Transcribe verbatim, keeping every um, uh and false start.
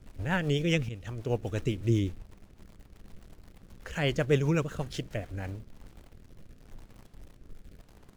หน้านี้ก็ยังเห็นทำตัวปกติดีใครจะไปรู้เลยว่าเขาคิดแบบนั้น